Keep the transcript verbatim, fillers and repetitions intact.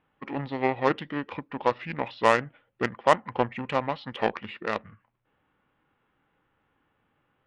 Wird unsere heutige Kryptographie noch sein, wenn Quantencomputer massentauglich werden?